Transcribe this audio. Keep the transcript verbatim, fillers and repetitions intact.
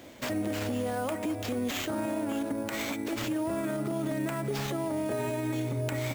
Empathy, I hope you can show me. If you wanna go, then I'll be so lonely.